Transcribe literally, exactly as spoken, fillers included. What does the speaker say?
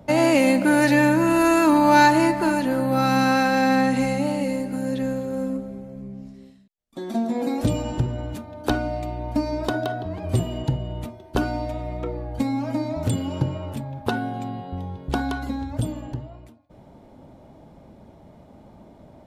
Guru, Waheguru, Waheguru.